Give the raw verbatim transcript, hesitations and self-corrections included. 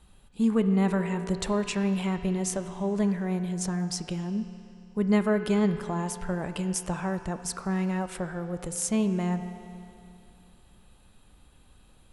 He would never have the torturing happiness of holding her in his arms again, would never again clasp her against the heart that was crying out for her with the same mad